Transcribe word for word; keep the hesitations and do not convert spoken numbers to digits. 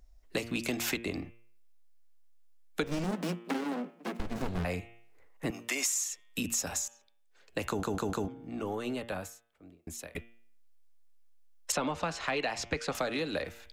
like we can fit in. But we know deep down that it is a lie, and this eats us, like a go go go gnawing at us from the inside. Some of us hide aspects of our real life,